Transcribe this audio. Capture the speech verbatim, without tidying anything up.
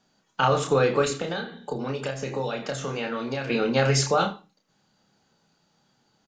Ahozko ekoizpena, komunikatzeko gaitasunean oinarri-oinarrizkoa,